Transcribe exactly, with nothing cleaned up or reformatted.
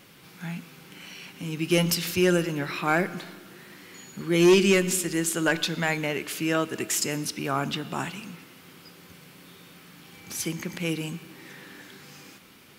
right? And you begin to feel it in your heart. Radiance that is the electromagnetic field that extends beyond your body. Syncopating.